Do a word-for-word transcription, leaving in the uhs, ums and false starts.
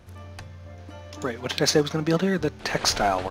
Right, what did I say was going to build here? The textile